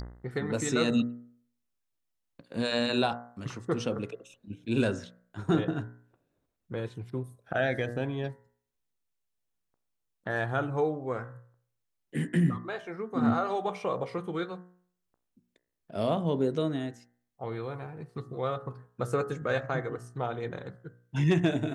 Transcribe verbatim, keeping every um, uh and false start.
في فيلم الفيل بس الازرق. يعني آه لا، ما شفتوش قبل كده في الفيل الازرق. ماشي. ماشي، نشوف حاجة ثانية. آه هل هو طب ماشي نشوف، هل هو بشرة بشرته بيضة؟ اه هو بيضاني عادي. أو بيضاني يعني و... ما ثبتش بأي حاجة، بس ما علينا يعني.